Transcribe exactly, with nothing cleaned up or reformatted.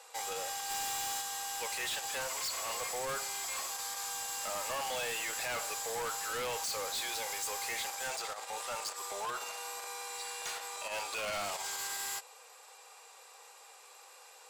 the location pins on the board. Uh, normally you'd have the board drilled so it's using these location pins that are on both ends of the board. And uh,